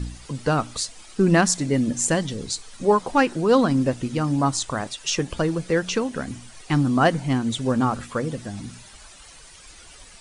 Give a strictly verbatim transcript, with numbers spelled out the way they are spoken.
Ducks, who nested in the sedges, were quite willing that the young muskrats should play with their children, and the mud hens were not afraid of them.